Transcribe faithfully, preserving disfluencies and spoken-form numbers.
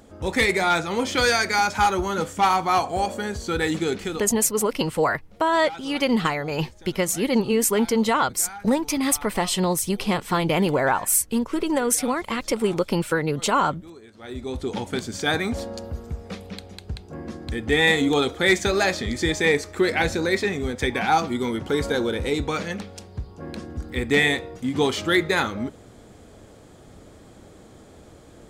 Okay guys, I'm gonna show y'all guys how to run a five-out offense so that you could kill the business was looking for. But you didn't hire me because you didn't use LinkedIn Jobs. LinkedIn has professionals you can't find anywhere else, including those who aren't actively looking for a new job. Right, you go to offensive settings, and then you go to play selection. You see it says create isolation. You're gonna take that out. You're gonna replace that with an A button, and then you go straight down.